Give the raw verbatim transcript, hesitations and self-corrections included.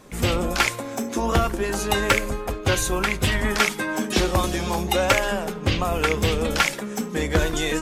Pour apaiser la solitude, j'ai rendu mon père malheureux, mais gagné